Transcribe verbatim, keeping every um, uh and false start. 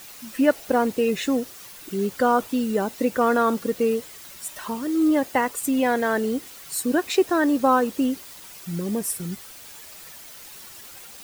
व्यप्रान्तेषु एकाकी यात्रिकाणां कृते स्थानीय-ट्याक्सीयानानि सुरक्षितानि वा इति मम सं